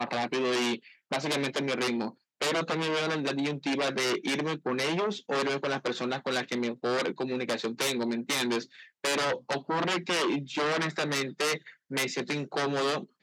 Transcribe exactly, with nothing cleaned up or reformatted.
más rápido y básicamente mi ritmo. Pero también veo la, la disyuntiva de irme con ellos o irme con las personas con las que mejor comunicación tengo, ¿me entiendes? Pero ocurre que yo honestamente me siento incómodo